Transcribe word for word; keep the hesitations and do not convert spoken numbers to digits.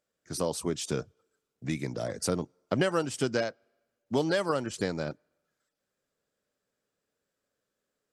because I'll switch to vegan diets. I don't, I've never understood that. We'll never understand that.